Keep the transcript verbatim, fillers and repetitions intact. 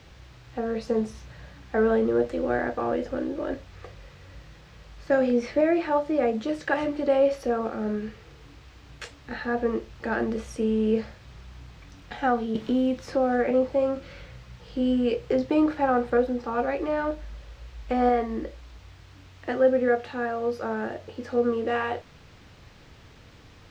Ever since I really knew what they were, I've always wanted one. So he's very healthy. I just got him today, so um, I haven't gotten to see how he eats or anything. He is being fed on frozen thawed right now, and at Liberty Reptiles, uh, he told me that